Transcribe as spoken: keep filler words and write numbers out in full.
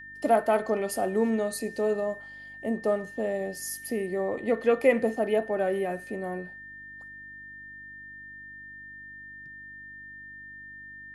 tratar con los alumnos y todo. Entonces, sí, yo, yo creo que empezaría por ahí al final.